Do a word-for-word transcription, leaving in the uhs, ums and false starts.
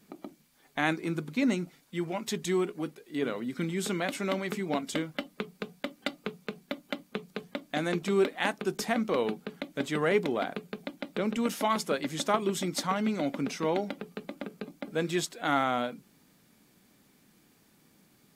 And in the beginning, you want to do it with, you know, you can use a metronome if you want to. And then do it at the tempo that you're able at. Don't do it faster. If you start losing timing or control, then just uh,